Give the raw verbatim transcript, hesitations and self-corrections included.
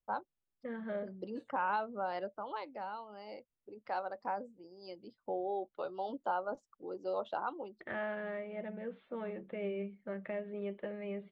sabe? Aham. Brincava, era tão legal, né? Brincava na casinha, de roupa, montava as coisas, eu gostava muito. Ai, era meu sonho ter uma casinha também, assim,